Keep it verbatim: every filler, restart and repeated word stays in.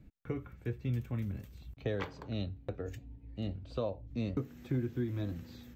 Cook fifteen to twenty minutes. Carrots in, pepper in, salt in. Cook two to three minutes.